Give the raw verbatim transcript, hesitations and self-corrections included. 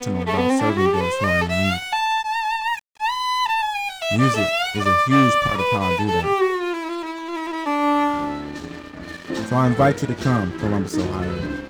about serving those who are in need. Music is a huge part of how I do that. So I invite you to come, Columbus, Ohio.